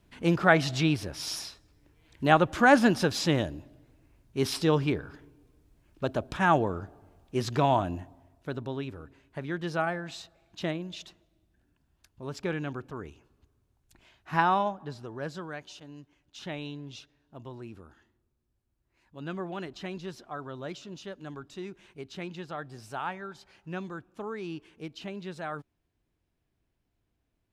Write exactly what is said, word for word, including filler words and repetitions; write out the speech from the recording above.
in Christ Jesus. Now the presence of sin is still here, but the power is gone for the believer. Have your desires changed? Well, let's go to number three. How does the resurrection change a believer? Well, number one, it changes our relationship. Number two, it changes our desires. Number three, it changes our